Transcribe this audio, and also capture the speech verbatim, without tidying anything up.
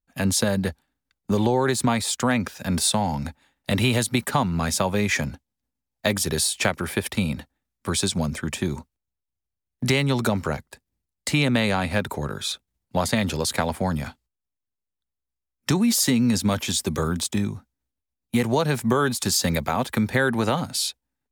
and said, "The Lord is my strength and song, and he has become my salvation." Exodus chapter fifteen, verses one through two. Daniel Gumprecht, T M A I Headquarters, Los Angeles, California. Do we sing as much as the birds do? Yet what have birds to sing about compared with us?